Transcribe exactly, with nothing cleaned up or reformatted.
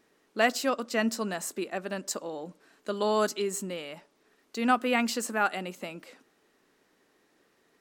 Let your gentleness be evident to all. The Lord is near. Do not be anxious about anything,